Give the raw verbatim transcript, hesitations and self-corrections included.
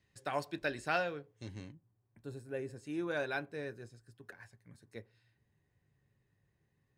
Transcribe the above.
estaba hospitalizada, güey. Uh-huh. Entonces le dice, sí, güey, adelante, es que es tu casa, que no sé qué.